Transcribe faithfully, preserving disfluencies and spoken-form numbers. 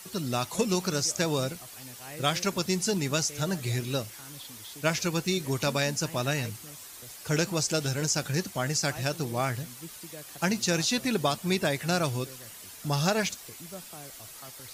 लाखो लोक रस्त्यावर राष्ट्रपतींचं निवासस्थान घेरलं. राष्ट्रपती गोटाबायांचं पलायन, खडकवासला धरण साखळीत पाणीसाठ्यात वाढ आणि चर्चेतील बातमीत ऐकणार आहोत. महाराष्ट्र